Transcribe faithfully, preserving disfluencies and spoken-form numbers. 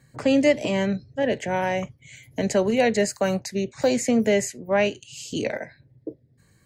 cleaned it and let it dry until we are just going to be placing this right here.